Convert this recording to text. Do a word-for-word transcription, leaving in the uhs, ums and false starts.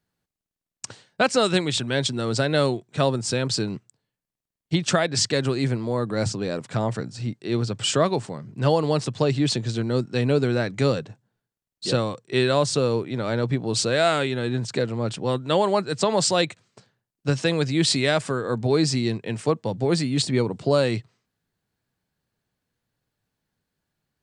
That's another thing we should mention though, is I know Kelvin Sampson, he tried to schedule even more aggressively out of conference. He, it was a struggle for him. No one wants to play Houston because they know, they know they're that good. Yep. So it also, you know, I know people will say, oh, you know, he didn't schedule much. Well, no one wants, it's almost like the thing with U C F or, or Boise in, in football. Boise used to be able to play